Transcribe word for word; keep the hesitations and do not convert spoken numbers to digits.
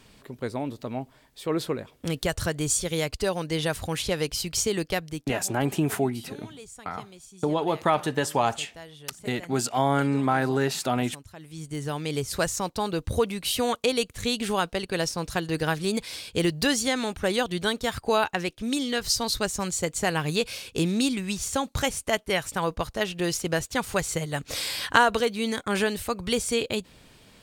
qu'on présente notamment sur le solaire. Et quatre des six réacteurs ont déjà franchi avec succès le cap des quarante. Yes, nineteen forty-two. Wow. So what, what prompted this watch? It was on my list on H. La centrale vise désormais les soixante ans de production électrique. Je vous rappelle que la centrale de Gravelines est le deuxième employeur du Dunkerquois avec mille neuf cent soixante-sept salariés et mille huit cents prestataires. C'est un reportage de Sébastien Foissel. À Brédune, un jeune phoque blessé a été